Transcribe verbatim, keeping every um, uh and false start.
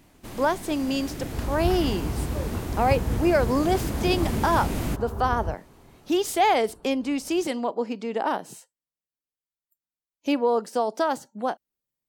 Blessing means to praise. All right, we are lifting up the Father. He says in due season, what will he do to us? He will exalt us. What?